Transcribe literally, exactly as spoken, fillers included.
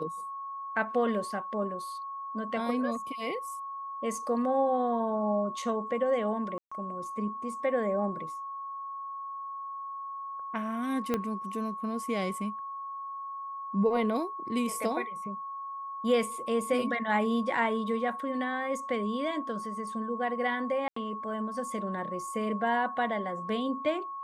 Apolos, Apolos. ¿No te Ay, no, acuerdas? ¿qué es? Es como show, pero de hombres, como striptease, pero de hombres. Ah, yo no, yo no conocía ese. Bueno, ¿Qué te listo. parece? Y es ese, Sí. bueno, ahí, ahí yo ya fui una despedida, entonces es un lugar grande, ahí podemos hacer una reserva para las veinte.